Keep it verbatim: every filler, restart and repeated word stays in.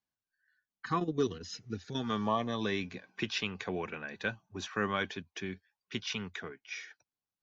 Cole Willis, the former minor league pitching coordinator, was promoted to pitching coach.